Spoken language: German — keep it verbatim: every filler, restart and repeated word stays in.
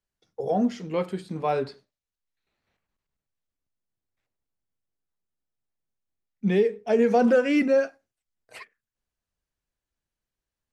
Orange und läuft durch den Wald. Nee, eine Mandarine.